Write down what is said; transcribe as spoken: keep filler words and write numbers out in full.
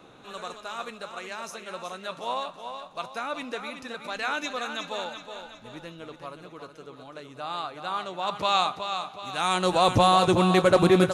ഭർത്താവിന്റെ പ്രയാസങ്ങൾ പറഞ്ഞപ്പോ, ഭർത്താവിന്റെ വീട്ടിൽ പരാതി പറഞ്ഞപ്പോ നബിതങ്ങൾ പറഞ്ഞു കൊടുത്തത്, മോളെ ഇതാ ഇതാണ് വാപ്പ, ഇതാണ് വാപ്പ. അതുകൊണ്ട് ഇവിടെ ഒരുമിച്ച്